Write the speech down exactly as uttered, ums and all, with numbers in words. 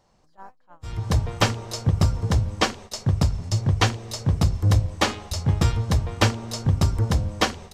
dot com.